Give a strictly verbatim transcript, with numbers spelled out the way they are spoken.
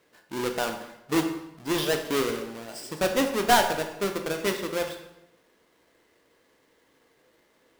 или там быть дизжокеем. И, соответственно, да, когда какой-то профессию